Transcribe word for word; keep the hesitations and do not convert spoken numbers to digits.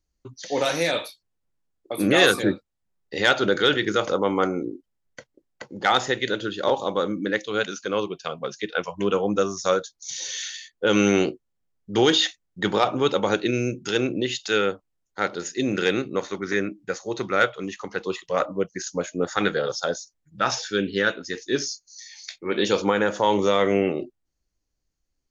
Oder Herd. Also nee, Gasherd. Herd oder Grill, wie gesagt, aber man, Gasherd geht natürlich auch, aber im Elektroherd ist es genauso getan, weil es geht einfach nur darum, dass es halt ähm, durchgebraten wird, aber halt innen drin nicht, äh, halt das innen drin noch so gesehen das Rote bleibt und nicht komplett durchgebraten wird, wie es zum Beispiel in der Pfanne wäre. Das heißt, was für ein Herd es jetzt ist, würde ich aus meiner Erfahrung sagen,